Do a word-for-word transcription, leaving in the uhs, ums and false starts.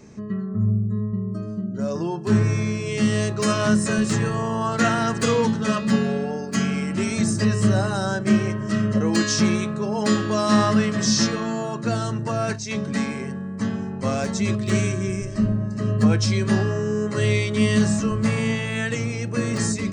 Голубые глаза озера вдруг наполнились слезами, ручейком палым щекам потекли, потекли. Почему мы не сумели быть всегда?